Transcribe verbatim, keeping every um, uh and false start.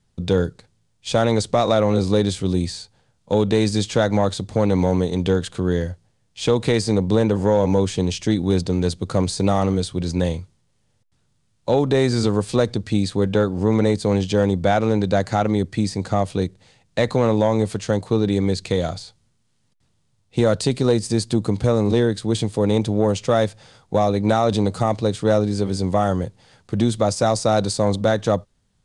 Durk, shining a spotlight on his latest release. Old Days, this track marks a poignant moment in Durk's career, showcasing a blend of raw emotion and street wisdom that's become synonymous with his name. Old Days is a reflective piece where Durk ruminates on his journey, battling the dichotomy of peace and conflict, echoing a longing for tranquility amidst chaos. He articulates this through compelling lyrics, wishing for an end to war and strife while acknowledging the complex realities of his environment. Produced by Southside, the song's backdrop